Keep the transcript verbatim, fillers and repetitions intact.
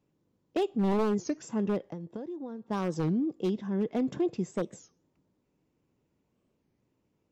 eight million six hundred thirty-one thousand eight hundred twenty-six.